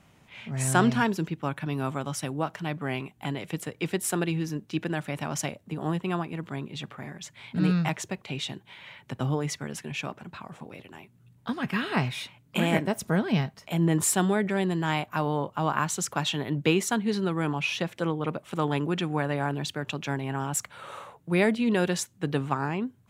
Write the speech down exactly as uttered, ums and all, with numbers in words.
Really? Sometimes when people are coming over, they'll say, what can I bring? And if it's a, if it's somebody who's deep in their faith, I will say, the only thing I want you to bring is your prayers and mm. the expectation that the Holy Spirit is going to show up in a powerful way tonight. Oh my gosh. And that's brilliant. And then somewhere during the night, I will I will ask this question, and based on who's in the room, I'll shift it a little bit for the language of where they are in their spiritual journey, and I'll ask, where do you notice the divine